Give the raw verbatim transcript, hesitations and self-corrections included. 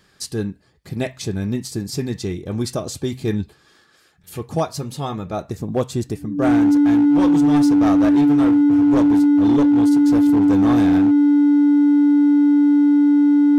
instant connection and instant synergy, and we started speaking for quite some time about different watches, different brands. And what was nice about that, even though Rob is a lot more successful than I am,